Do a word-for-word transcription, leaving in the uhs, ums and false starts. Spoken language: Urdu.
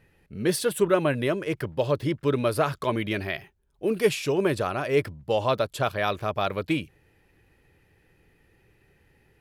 مسٹر سبرامنیم ایک بہت ہی پرمزاح کامیڈین ہیں۔ ان کے شو میں جانا ایک بہت اچھا خیال تھا، پاروتی۔